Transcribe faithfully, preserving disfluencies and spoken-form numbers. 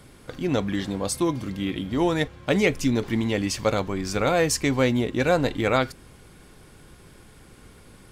и на Ближний Восток, другие регионы. Они активно применялись в арабо-израильской войне, Ирано-Ирак.